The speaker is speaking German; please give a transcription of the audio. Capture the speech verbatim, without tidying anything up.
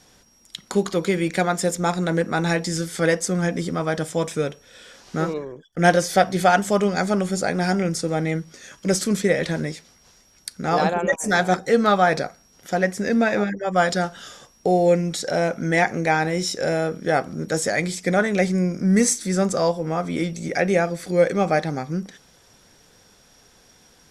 guckt, okay, wie kann man es jetzt machen, damit man halt diese Verletzung halt nicht immer weiter fortführt. Ne? Mhm. Und hat das, die Verantwortung einfach nur fürs eigene Handeln zu übernehmen. Und das tun viele Eltern nicht. Na, und verletzen einfach immer weiter. Verletzen immer, immer, immer weiter und äh, merken gar nicht, äh, ja, dass sie eigentlich genau den gleichen Mist wie sonst auch immer, wie die all die Jahre früher immer weitermachen.